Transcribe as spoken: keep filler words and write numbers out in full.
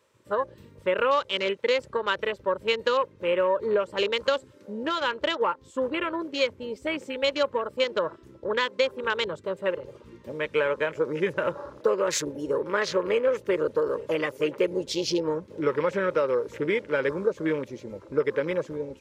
cerró en el tres coma tres por ciento, pero los alimentos no dan tregua, subieron un dieciséis coma cinco por ciento, una décima menos que en febrero. Claro que han subido. Todo ha subido, más o menos, pero todo. El aceite muchísimo. Lo que más he notado, subir, la legumbre ha subido muchísimo, lo que también ha subido mucho.